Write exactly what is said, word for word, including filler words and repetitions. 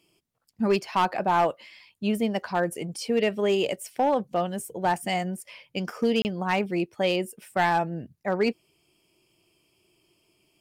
where we talk about using the cards intuitively. It's full of bonus lessons, including live replays from a replay